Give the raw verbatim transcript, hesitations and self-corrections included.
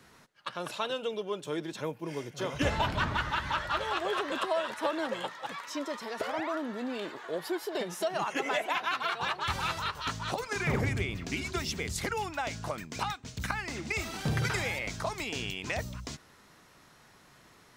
한 사 년 정도 본 저희들이 잘못 보는 거겠죠? 아니, 뭐, 저, 저는 진짜 제가 사람 보는 눈이 없을 수도 있어요. 아까 말씀하신 대로. 오늘의 의뢰인 리더십의 새로운 아이콘 박할민. 그녀의 고민은?